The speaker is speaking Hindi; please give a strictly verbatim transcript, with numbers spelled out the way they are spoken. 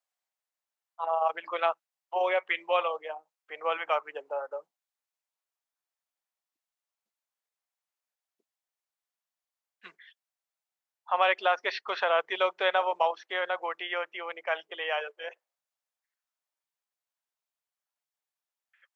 हाँ, बिल्कुल हाँ। वो हो गया पिनबॉल हो गया, पिनबॉल भी काफ़ी चलता था तब। हमारे क्लास के कुछ शरारती लोग तो है ना, वो माउस के है ना गोटी जो होती है वो निकाल के ले आ जाते हैं।